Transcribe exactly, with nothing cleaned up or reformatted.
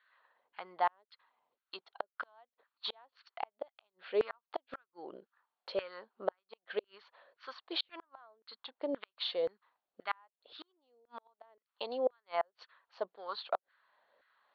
and that it occurred just at the entry of the dragoon, till by degrees suspicion mounted to conviction that he knew more than anyone else supposed of